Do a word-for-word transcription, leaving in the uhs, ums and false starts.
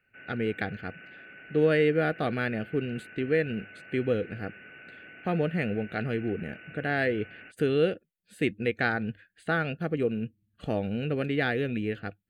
อเมริกันครับโดยเวลาต่อมาเนี่ยคุณสตีเวนสปิลเบิร์กนะครับพ่อมดแห่งวงการฮอลลีวูดเนี่ยก็ได้ซื้อสิทธิ์ในการสร้างภาพยนตร์ของนวนิยายเรื่องนี้ครับ